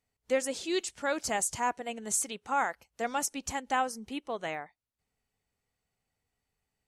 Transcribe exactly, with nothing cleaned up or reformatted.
There's a huge protest happening in the city park. There must be ten thousand people there.